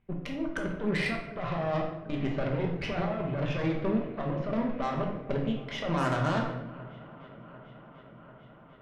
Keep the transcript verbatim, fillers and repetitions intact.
किं कर्तुं शक्तः इति सर्वेभ्यः दर्शयितुम् अवसरं तावत् प्रतीक्षमाणः